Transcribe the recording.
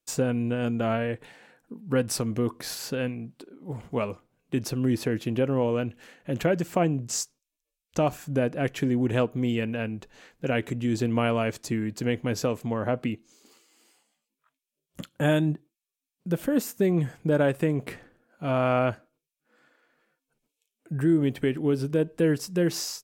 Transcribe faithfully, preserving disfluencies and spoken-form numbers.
and and I read some books and, well, did some research in general and, and tried to find stuff that actually would help me and, and that I could use in my life to, to make myself more happy. And the first thing that I think uh, drew me to it was that there's there's